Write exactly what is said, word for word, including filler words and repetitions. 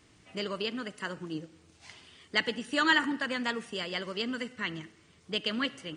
del Gobierno de Estados Unidos. La petición a la Junta de Andalucía y al Gobierno de España de que muestren